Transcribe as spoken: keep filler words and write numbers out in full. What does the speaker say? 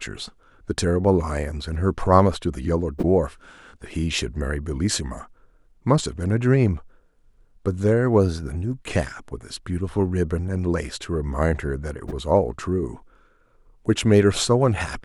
pictures, the terrible lions, and her promise to the yellow dwarf that he should marry Bellissima, must have been a dream. But there was the new cap with its beautiful ribbon and lace to remind her that it was all true, which made her so unhappy